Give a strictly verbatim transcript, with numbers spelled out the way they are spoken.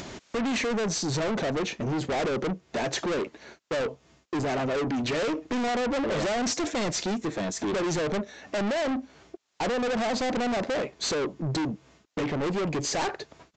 Pretty sure that's zone coverage, and he's wide open. That's great. So, is that on O B J being wide open, or is that on Stefanski? Stefanski. That he's open. And then, I don't know what else happened on that play. So, did Baker Mayfield get sacked?